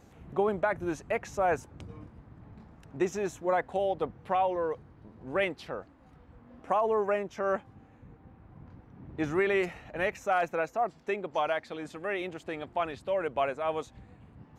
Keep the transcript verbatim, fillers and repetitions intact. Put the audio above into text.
Going back to this exercise, this is what I call the Prowler wrencher. Prowler wrencher is really an exercise that I started to think about. Actually, it's a very interesting and funny story about it. I was